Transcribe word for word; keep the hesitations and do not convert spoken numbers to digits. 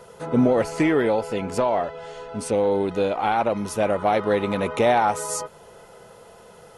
the more ethereal things are. And so the atoms that are vibrating in a gas